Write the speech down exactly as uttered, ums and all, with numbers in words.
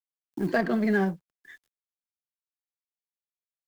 Não está combinado.